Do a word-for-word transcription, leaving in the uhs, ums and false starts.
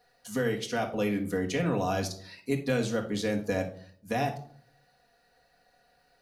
very extrapolated and very generalized, it does represent that that